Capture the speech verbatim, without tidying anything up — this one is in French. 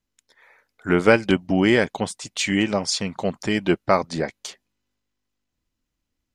Le Val de Bouët a constitué l'ancien comté de Pardiac.